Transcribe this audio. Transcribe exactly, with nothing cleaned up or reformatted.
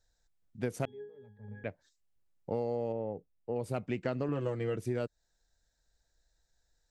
de saliendo de la carrera o, o sea, aplicándolo en la universidad.